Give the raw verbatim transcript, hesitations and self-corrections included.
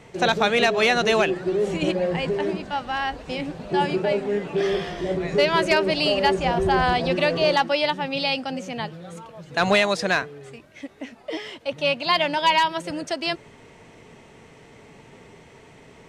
¿Está la familia apoyándote igual? Sí, ahí está mi papá, está mi país. Estoy demasiado feliz, gracias. O sea, yo creo que el apoyo de la familia es incondicional. ¿Estás muy emocionada? Sí. Es que, claro, no ganábamos hace mucho tiempo.